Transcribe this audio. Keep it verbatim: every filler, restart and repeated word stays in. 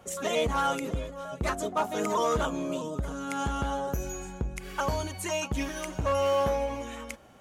Explain how you got to buff and hold on me, cause I wanna take you home.